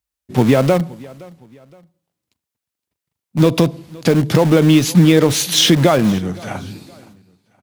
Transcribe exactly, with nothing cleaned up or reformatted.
powiada, no to ten problem jest nierozstrzygalny, prawda?